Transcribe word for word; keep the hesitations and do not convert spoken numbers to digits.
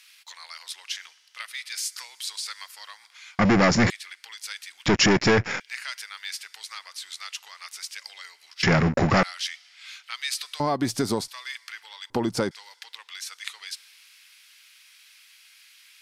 konalého zločinu. Trafíte stĺp so semaforom, aby vás nechytili policajti, utečiete, necháte na mieste poznávaciu značku a na ceste olejovú čiaru ku garáži. Namiesto toho, aby ste zostali, privolali policajtov a podrobili sa dýchovej